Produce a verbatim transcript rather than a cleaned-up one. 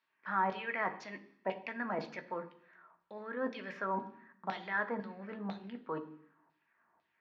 ഭാര്യയുടെ അച്ഛൻ പെട്ടെന്ന് മരിച്ചപ്പോൾ ഓരോ ദിവസവും വല്ലാതെ നോവിൽ മങ്ങിപ്പോയി.